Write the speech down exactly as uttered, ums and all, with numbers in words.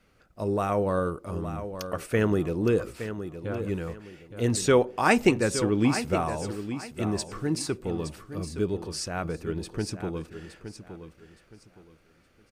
allow our um, allow our, our family to live, our family to yeah. live, you know. And so I think that's so a release valve a release in this principle, in this principle of, of biblical Sabbath, or in this principle of